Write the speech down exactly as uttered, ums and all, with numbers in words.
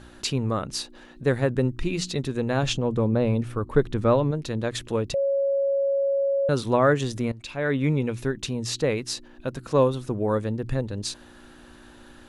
eighteen months, there had been pieced into the national domain for quick development and exploitation as large as the entire Union of thirteen states at the close of the War of Independence.